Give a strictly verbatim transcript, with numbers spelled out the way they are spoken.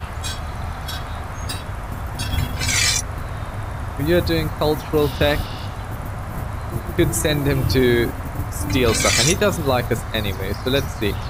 When you're doing cultural tech, you could send him to steal stuff, and he doesn't like us anyway, so let's see.